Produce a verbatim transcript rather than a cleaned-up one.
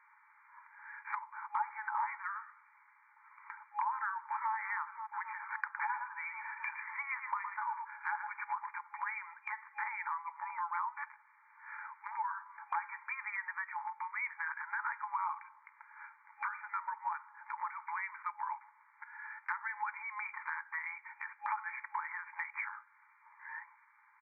So I can either honor what I am, which is the capacity to see in myself that which wants to blame its pain on the world around it, or I can be the individual who believes that, and then I go out. Person number one, the one who blames the world. Everyone he meets that day is punished by his nature.